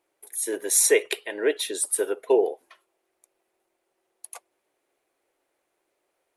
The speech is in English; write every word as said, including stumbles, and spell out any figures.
to the sick and riches to the poor.